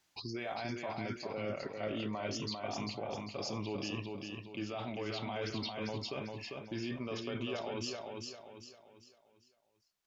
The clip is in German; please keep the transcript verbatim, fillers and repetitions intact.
sehr einfach mit äh, K I meistens beantworten. Das sind so die, so die, die Sachen, wo ich es meistens benutze. Wie sieht denn das bei dir aus?